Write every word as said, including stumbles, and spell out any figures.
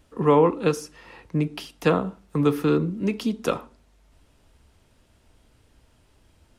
role as Nikita in the film Nikita.